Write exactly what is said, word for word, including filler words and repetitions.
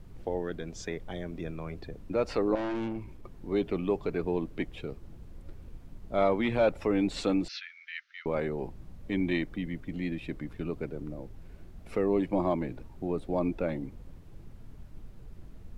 forward and say, I am the anointed? That's a wrong way to look at the whole picture. Uh, we had, for instance, in the P Y O, in the P V P leadership, if you look at them now, Feroz Mohammed, who was one time